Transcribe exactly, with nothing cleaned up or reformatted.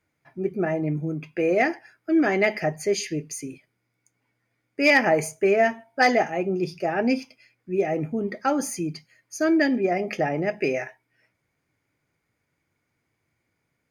mit meinem Hund Bär und meiner Katze Schwipsi. Bär heißt Bär, weil er eigentlich gar nicht wie ein Hund aussieht, sondern wie ein kleiner Bär.